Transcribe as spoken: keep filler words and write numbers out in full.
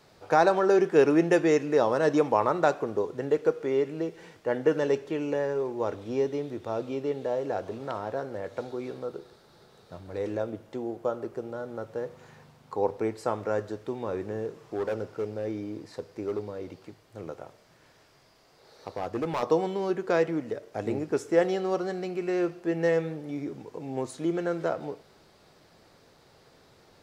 കാലമുള്ള ഒരു കെറിവിൻ്റെ പേരിൽ അവനധികം പണം ഉണ്ടാക്കുന്നുണ്ടോ? ഇതിൻ്റെയൊക്കെ പേരിൽ രണ്ട് നിലയ്ക്കുള്ള വർഗീയതയും വിഭാഗീയതയും ഉണ്ടായാൽ അതിൽ നിന്ന് ആരാ നേട്ടം കൊയ്യുന്നത്? നമ്മളെല്ലാം വിറ്റുപോക്കാൻ നിൽക്കുന്ന ഇന്നത്തെ കോർപ്പറേറ്റ് സാമ്രാജ്യത്തും അതിന് കൂടെ നിൽക്കുന്ന ഈ ശക്തികളുമായിരിക്കും എന്നുള്ളതാണ്. അപ്പോൾ അതിൽ മതമൊന്നും ഒരു കാര്യമില്ല. അല്ലെങ്കിൽ ക്രിസ്ത്യാനി എന്ന് പറഞ്ഞിട്ടുണ്ടെങ്കിൽ പിന്നെ ഈ മുസ്ലിമിനെന്താ